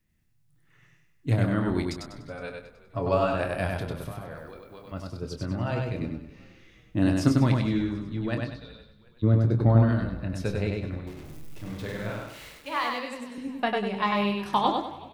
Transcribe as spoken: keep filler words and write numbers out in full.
Yeah, I remember we talked about it a lot after the fire. What, what must have this been like? And, and at some point, you you went you went to the corner and, and said, "Hey, can we can we check it out?" Yeah, and it was funny. I called